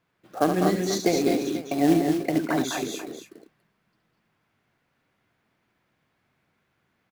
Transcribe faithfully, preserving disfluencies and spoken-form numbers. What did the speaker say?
permanent stage and an ice rink.